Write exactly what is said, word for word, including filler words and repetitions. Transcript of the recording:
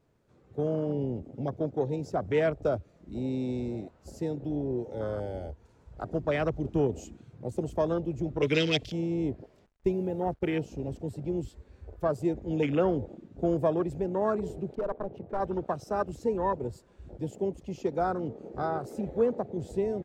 com uma concorrência aberta e sendo é, acompanhada por todos. Nós estamos falando de um programa que tem um menor preço. Nós conseguimos fazer um leilão com valores menores do que era praticado no passado, sem obras. Descontos que chegaram a cinquenta por cento.